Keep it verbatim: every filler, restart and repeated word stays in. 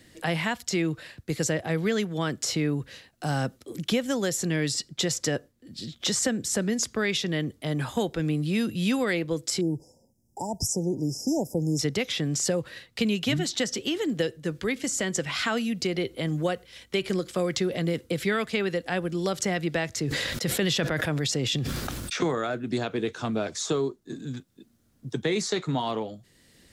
I have to, because I, I really want to uh, give the listeners just a just some some inspiration and and hope. I mean, you you were able to absolutely heal from these addictions. So can you give mm-hmm. us just even the the briefest sense of how you did it and what they can look forward to? And if, if you're okay with it, I would love to have you back to to finish up our conversation. Sure, I'd be happy to come back. So th- the basic model